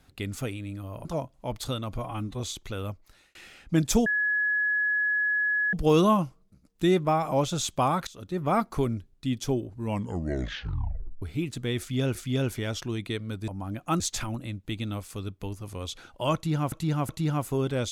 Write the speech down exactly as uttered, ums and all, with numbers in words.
genforeninger og andre optrædener på andres plader. Men to brødre, det var også Sparks, og det var kun de to. Ron og Walsh. Helt tilbage i fireoghalvfjerds slog igennem med det, og mange Town ain't big enough for the both of us. Og de har, de har, de har fået deres